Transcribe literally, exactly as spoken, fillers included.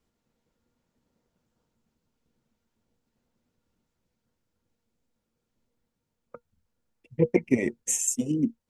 Fíjate que sí,